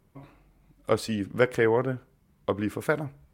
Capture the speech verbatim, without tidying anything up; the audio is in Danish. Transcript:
og sige, hvad kræver det at blive forfatter?